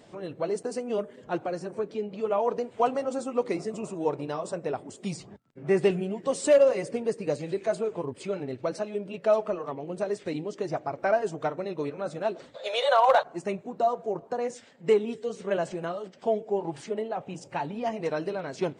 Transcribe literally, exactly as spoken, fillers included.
en el cual este señor, al parecer, fue quien dio la orden, o al menos eso es lo que dicen sus subordinados ante la justicia. Desde el minuto cero de esta investigación del caso de corrupción, en el cual salió implicado Carlos Ramón González, pedimos que se apartara de su cargo en el gobierno nacional. Y miren ahora, está imputado por tres delitos relacionados con corrupción en la Fiscalía General de la Nación.